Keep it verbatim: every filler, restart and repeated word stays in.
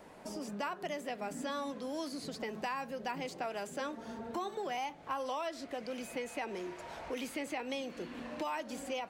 Da preservação, do uso sustentável, da restauração, como é a lógica do licenciamento. O licenciamento pode ser